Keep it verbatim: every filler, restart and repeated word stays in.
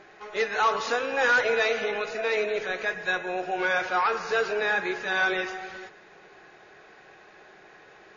إذ أرسلنا إليهم اثنين فكذبوهما فعززنا بثالث